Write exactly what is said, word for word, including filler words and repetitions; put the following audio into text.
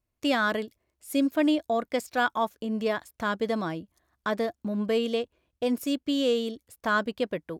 തൊണ്ണൂറ്റിയാറിൽ symphony orchestra of India സ്ഥാപിതമായി, അത് മുംബൈയിലെ എൻസിപിഎയിൽ സ്ഥാപിക്കപ്പെട്ടു.